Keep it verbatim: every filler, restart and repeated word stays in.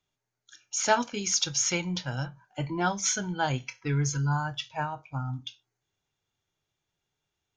Southeast of Center, at Nelson Lake, there is a large power plant.